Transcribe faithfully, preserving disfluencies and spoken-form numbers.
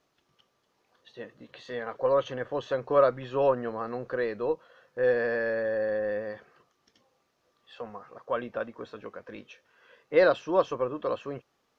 se, qualora ce ne fosse ancora bisogno, ma non credo, eh, insomma, la qualità di questa giocatrice e la sua, soprattutto la sua